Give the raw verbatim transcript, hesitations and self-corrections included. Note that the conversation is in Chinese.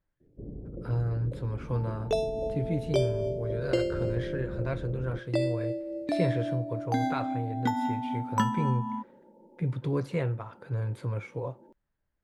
嗯，怎么说呢？就毕竟我觉得可能是很大程度上是因为现实生活中大团圆的结局可能并并不多见吧，可能这么说。